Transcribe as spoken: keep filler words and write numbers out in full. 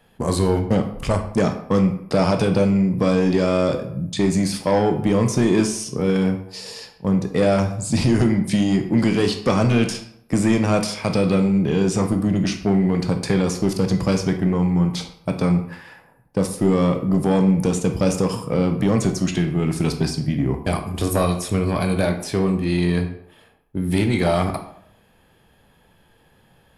Also, ja, klar. Ja, und da hat er dann, weil ja Jay-Z's Frau Beyoncé ist äh, und er sie irgendwie ungerecht behandelt gesehen hat, hat er dann, er ist auf die Bühne gesprungen und hat Taylor Swift halt den Preis weggenommen und hat dann dafür geworben, dass der Preis doch äh, Beyoncé zustehen würde für das beste Video. Ja, und das war zumindest noch eine der Aktionen, die weniger